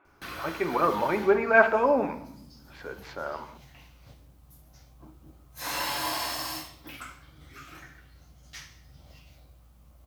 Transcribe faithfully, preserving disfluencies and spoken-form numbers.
I can well mind when he left home, said Sam.